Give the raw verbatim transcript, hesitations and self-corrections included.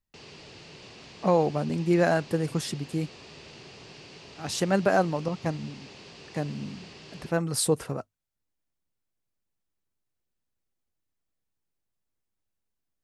اه وبعدين جه بقى ابتدى يخش بيكيه على الشمال بقى. الموضوع كان كان انت فاهم للصدفة بقى.